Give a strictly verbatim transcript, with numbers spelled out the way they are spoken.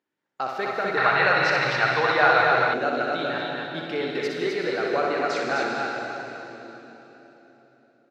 afectan de manera discriminatoria a la comunidad latina y que el despliegue de la Guardia Nacional